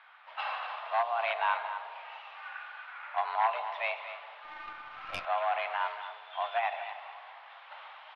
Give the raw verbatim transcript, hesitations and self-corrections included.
govorinan o molitvi i govori nam o veri.